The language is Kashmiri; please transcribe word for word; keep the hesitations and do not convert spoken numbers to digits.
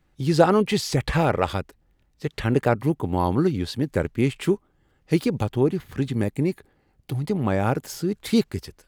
یہ زانُن چُھ سیٹھاہ راحت ز ٹھنڈٕ کرنُک معاملہٕ یُس مےٚ درپیش چُھ ہیٚکہ بطور فرج میکینک تہنٛدِ مہارت سۭتۍ ٹھیک گژھِتھ۔